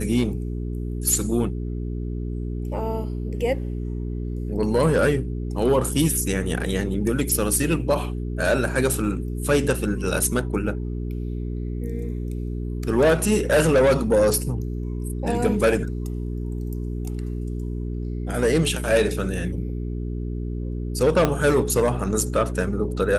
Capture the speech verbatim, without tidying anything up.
سجين في السجون. اه بجد. والله ايوه. هو رخيص يعني يعني بيقول لك صراصير البحر اقل حاجه في الفايده في الاسماك كلها. مم. دلوقتي اغلى وجبه اصلا اه. الجمبري ده. على ايه مش عارف انا يعني. بس هو طعمه حلو بصراحه، الناس بتعرف تعمله بطريقه